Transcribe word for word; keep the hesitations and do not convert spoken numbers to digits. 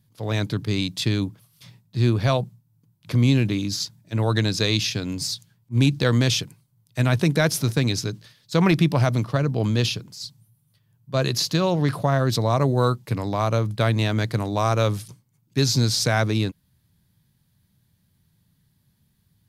philanthropy to, to help communities and organizations meet their mission. And I think that's the thing, is that so many people have incredible missions, but it still requires a lot of work and a lot of dynamic and a lot of business savvy and